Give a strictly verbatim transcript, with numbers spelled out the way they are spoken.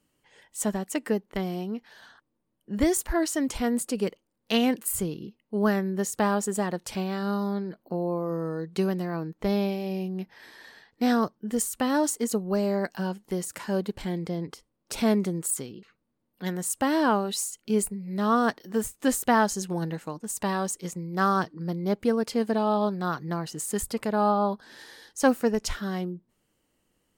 So that's a good thing. This person tends to get antsy when the spouse is out of town or doing their own thing. Now, the spouse is aware of this codependent tendency. And the spouse is not, the, the spouse is wonderful. The spouse is not manipulative at all, not narcissistic at all. So for the time